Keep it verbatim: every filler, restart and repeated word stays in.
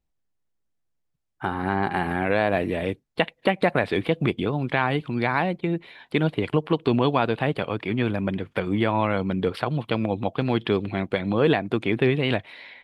À, à ra là vậy, chắc chắc chắc là sự khác biệt giữa con trai với con gái á, chứ chứ nói thiệt lúc lúc tôi mới qua tôi thấy trời ơi kiểu như là mình được tự do rồi mình được sống một trong một một cái môi trường hoàn toàn mới làm tôi kiểu tôi thấy là